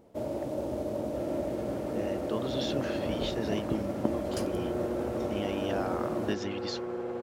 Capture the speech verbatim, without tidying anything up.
É, todos os surfistas aí do mundo que tem aí a, o desejo de